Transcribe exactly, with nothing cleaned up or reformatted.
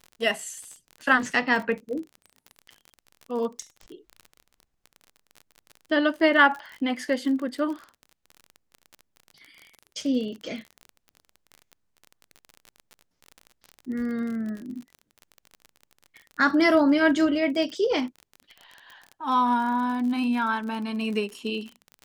Yes, France का capital. Okay, चलो फिर आप नेक्स्ट क्वेश्चन पूछो। ठीक है। हम्म आपने रोमियो और जूलियट देखी है? आ, नहीं यार, मैंने नहीं देखी।